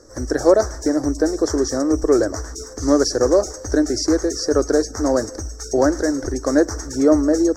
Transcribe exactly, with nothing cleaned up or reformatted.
En tres horas tienes un técnico solucionando el problema. nueve cero dos, treinta y siete, cero tres noventa o entra en riconet guion medio